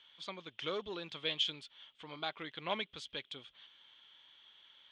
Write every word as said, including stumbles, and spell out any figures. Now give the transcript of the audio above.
some of the global interventions from a macroeconomic perspective,